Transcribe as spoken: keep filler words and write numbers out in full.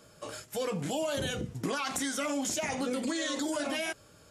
For the boy that blocked his own shot with the wind going down.